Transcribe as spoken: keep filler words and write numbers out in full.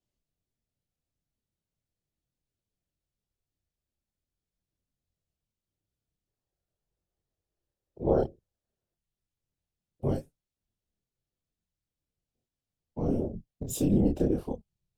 Ouais, ouais, ouais. C'est limité des fois.